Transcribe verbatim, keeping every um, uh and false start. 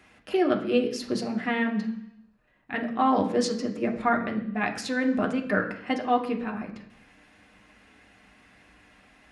Caleb Yates was on hand, and all visited the apartment Baxter and Buddy Girk had occupied.